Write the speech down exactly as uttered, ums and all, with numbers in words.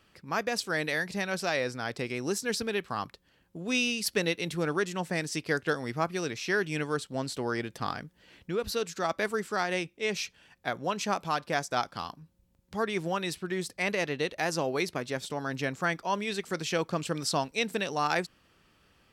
My best friend, Aaron Catano Saez, and I take a listener-submitted prompt. We spin it into an original fantasy character, and we populate a shared universe one story at a time. New episodes drop every Friday-ish at one shot podcast dot com. Party of One is produced and edited, as always, by Jeff Stormer and Jen Frank. All music for the show comes from the song Infinite Lives.